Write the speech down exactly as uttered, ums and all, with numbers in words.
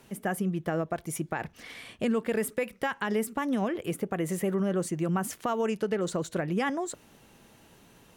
estás invitado a participar. En lo que respecta al español, este parece ser uno de los idiomas favoritos de los australianos.